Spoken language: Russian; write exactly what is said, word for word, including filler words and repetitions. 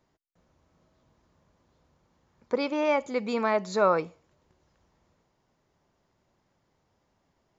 привет любимая джой